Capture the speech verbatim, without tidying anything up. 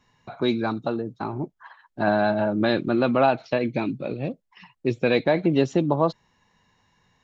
आपको एग्जांपल देता हूँ। अ, मैं मतलब बड़ा अच्छा एग्जांपल है इस तरह का कि जैसे बहुत